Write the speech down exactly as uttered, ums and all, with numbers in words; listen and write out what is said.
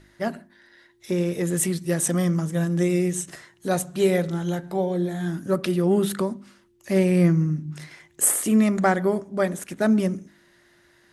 ¿ya? Eh, es decir, ya se me ven más grandes las piernas, la cola, lo que yo busco. Em, Sin embargo, bueno, es que también